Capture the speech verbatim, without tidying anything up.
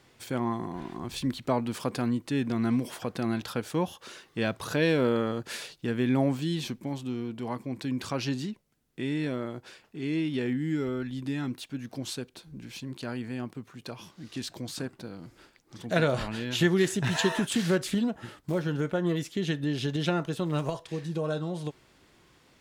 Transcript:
faire un, un film qui parle de fraternité et d'un amour fraternel très fort. Et après, euh, il y avait l'envie, je pense, de, de raconter une tragédie. Et euh, et il y a eu euh, l'idée un petit peu du concept du film qui arrivait un peu plus tard. Et qu'est ce concept euh, Alors, je vais vous laisser pitcher tout de suite votre film. Moi, je ne veux pas m'y risquer. J'ai, j'ai déjà l'impression de l'avoir trop dit dans l'annonce. Donc...